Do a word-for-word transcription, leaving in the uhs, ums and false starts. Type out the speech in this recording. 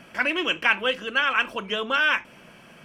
ครั้งนี้ไม่เหมือนกันเว้ยคือหน้าร้านคนเยอะมาก